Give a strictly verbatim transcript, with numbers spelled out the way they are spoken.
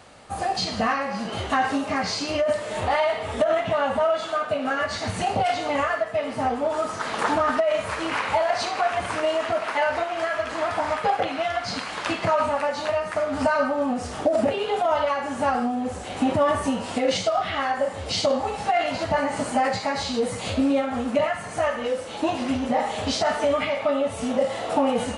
Santidade aqui em Caxias, é, dando aquelas aulas de matemática, sempre admirada pelos alunos, uma vez que ela tinha um conhecimento, ela dominava de uma forma tão brilhante que causava admiração dos alunos, o brilho no olhar dos alunos. Então assim, eu estou honrada, estou muito feliz de estar nessa cidade de Caxias e minha mãe, graças a Deus, em vida, está sendo reconhecida com esse